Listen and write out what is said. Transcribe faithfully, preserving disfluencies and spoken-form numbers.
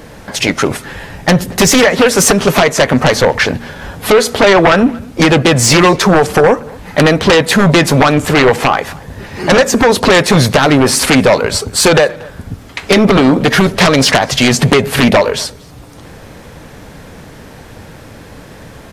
That's G-proof. And to see that, here's the simplified second price auction. First, player one either bids zero, two, or four, and then player two bids one, three, or five. And let's suppose player two's value is three dollars, so that in blue, the truth-telling strategy is to bid three dollars.